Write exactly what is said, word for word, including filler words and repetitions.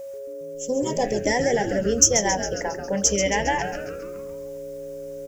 Fou la capital de la província d'Àfrica, considerada